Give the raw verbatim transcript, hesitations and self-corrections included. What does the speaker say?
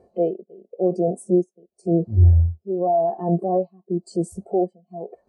the, the audience you speak to, yeah. who are um, very happy to support and help